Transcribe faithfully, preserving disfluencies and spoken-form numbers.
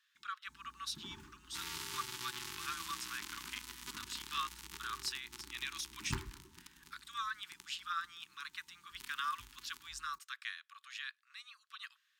Pravděpodobností budu muset opakovaně obhajovat své kroky, například v rámci změny rozpočtu. Aktuální využívání marketingových kanálů potřebuji znát také, protože není úplně